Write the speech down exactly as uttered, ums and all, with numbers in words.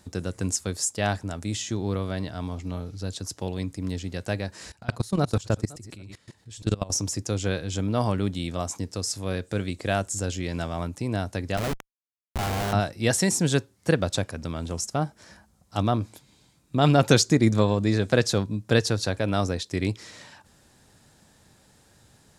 teda ten svoj vzťah na vyššiu úroveň a možno začať spolu intimne žiť a tak. A ako sú na to štatistiky? Študoval som si to, že, že mnoho ľudí vlastne to svoje prvýkrát zažije na Valentína a tak ďalej. A ja si myslím, že treba čakať do manželstva a mám, mám na to štyri dôvody, že prečo, prečo čakať naozaj štyri.